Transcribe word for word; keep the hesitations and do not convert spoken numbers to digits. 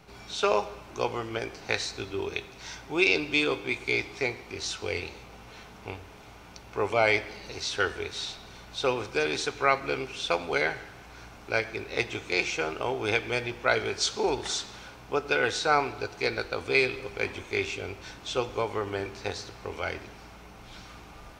So, government has to do it. We in B O P K think this way. Hmm. Provide a service. So if there is a problem somewhere, like in education, oh, we have many private schools, but there are some that cannot avail of education, so government has to provide it.